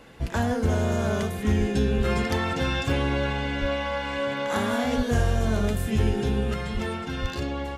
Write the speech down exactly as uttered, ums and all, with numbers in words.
I love you. I love you.